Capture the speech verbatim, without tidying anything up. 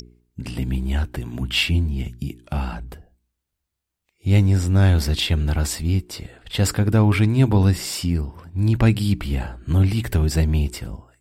Для меня ты мучение и ад. Я не знаю, зачем на рассвете, в час, когда уже не было сил, не погиб я, но лик твой заметил,